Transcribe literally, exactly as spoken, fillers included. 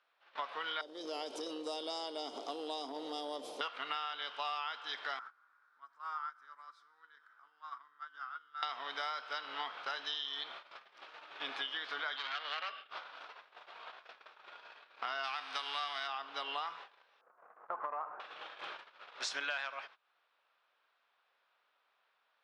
وكل بدعة ضلالة. اللهم وفقنا لطاعتك وطاعة رسولك، اللهم اجعلنا هداة مهتدين. انت جئت لأجل هذا الغرض يا عبد الله ويا عبد الله اقرأ. بسم الله الرحمن